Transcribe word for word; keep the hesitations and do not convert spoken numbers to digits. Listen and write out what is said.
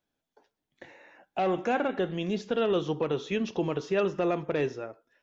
El càrrec administra les operacions comercials de l'empresa.